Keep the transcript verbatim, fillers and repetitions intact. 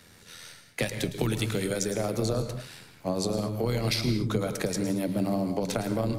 Kettő politikai vezéráldozat, az olyan súlyú következmény ebben a botrányban,